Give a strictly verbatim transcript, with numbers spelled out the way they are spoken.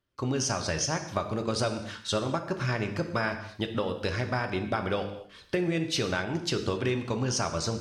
Có mưa rào rải rác và có nơi có dông, gió đông bắc cấp hai đến cấp ba, nhiệt độ từ hai mươi ba đến ba mươi độ. Tây Nguyên chiều nắng, chiều tối và đêm có mưa rào và dông